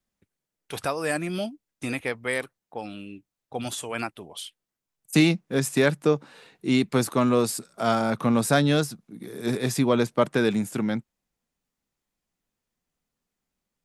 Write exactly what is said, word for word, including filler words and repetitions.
Tu estado de ánimo tiene que ver con cómo suena tu voz. Sí, es cierto. Y pues con los, ah, con los años, eh, es igual, es parte del instrumento.